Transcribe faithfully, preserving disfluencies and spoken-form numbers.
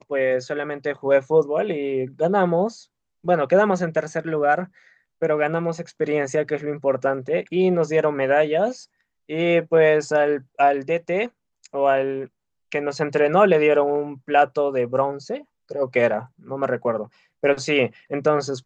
pues solamente jugué fútbol y ganamos. Bueno, quedamos en tercer lugar, pero ganamos experiencia, que es lo importante, y nos dieron medallas. Y pues al, al D T o al que nos entrenó le dieron un plato de bronce, creo que era, no me recuerdo. Pero sí, entonces